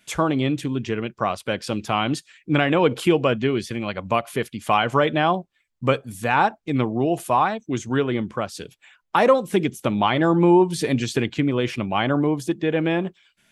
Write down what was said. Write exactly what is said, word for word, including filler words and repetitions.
turning into legitimate prospects sometimes. And then I know Akil Baddoo is hitting like a buck fifty-five right now, but that in the Rule five was really impressive. I don't think it's the minor moves and just an accumulation of minor moves that did him in.